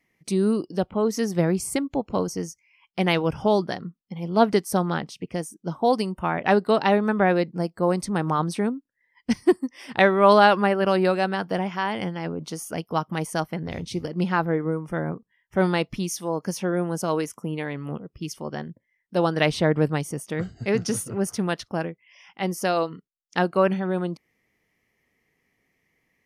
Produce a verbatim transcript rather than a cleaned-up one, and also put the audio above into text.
do the poses, very simple poses, and I would hold them. And I loved it so much because the holding part, I would go, I remember I would like go into my mom's room. I roll out my little yoga mat that I had, and I would just like lock myself in there, and she let me have her room for for my peaceful, because her room was always cleaner and more peaceful than the one that I shared with my sister. It just it was too much clutter. And so I would go in her room and